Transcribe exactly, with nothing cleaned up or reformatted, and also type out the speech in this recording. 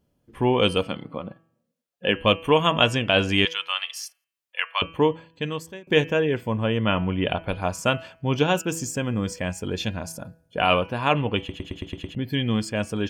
پرو اضافه میکنه. ایرپاد پرو هم از این قضیه جدا نیست. ایرپاد پرو که نسخه بهتر ایرفون های معمولی اپل هستن، مجهز به سیستم نویز کنسلیشن هستن که البته هر موقع که میتونی نویز کنسلیشن